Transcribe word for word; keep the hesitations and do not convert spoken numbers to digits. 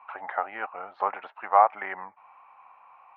Karriere sollte das Privatleben